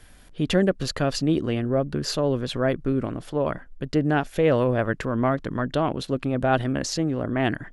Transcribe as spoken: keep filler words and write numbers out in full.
He turned up his cuffs neatly and rubbed the sole of his right boot on the floor, but did not fail, however, to remark that Mordaunt was looking about him in a singular manner.